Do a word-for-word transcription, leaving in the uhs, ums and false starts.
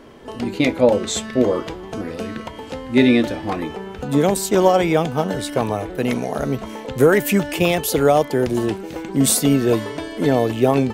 you can't call it a sport, really, but getting into hunting. You don't see a lot of young hunters coming up anymore. I mean, very few camps that are out there that you see the, you know, young